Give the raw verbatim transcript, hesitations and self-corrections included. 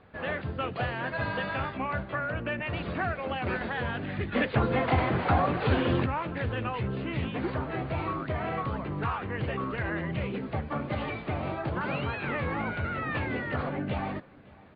They're so bad, they've got more fur than any turtle ever had. It's stronger than old cheese. Stronger than old cheese. It's stronger than dirt. Stronger than dirt.